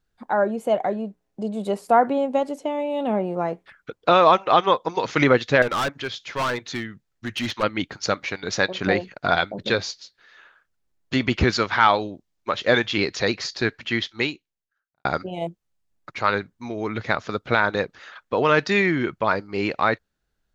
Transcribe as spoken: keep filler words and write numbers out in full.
Or you said, are you, did you just start being vegetarian? Or are you like, Uh, I'm I'm not I'm not fully vegetarian. I'm just trying to reduce my meat consumption okay, essentially. Um, okay, just be because of how much energy it takes to produce meat. Um, yeah, I'm trying to more look out for the planet. But when I do buy meat, I